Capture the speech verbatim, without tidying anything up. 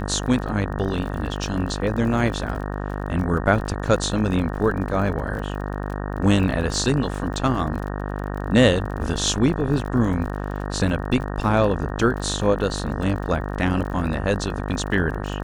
squint-eyed bully and his chums had their knives out and were about to cut some of the important guy wires, when, at a signal from Tom, Ned, with a sweep of his broom, sent a big pile of the dirt, sawdust, and lampblack down upon the heads of the conspirators.